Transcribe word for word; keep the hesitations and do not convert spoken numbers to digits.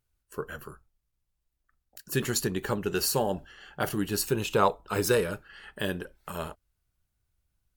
forever. It's interesting to come to this psalm after we just finished out Isaiah, and uh,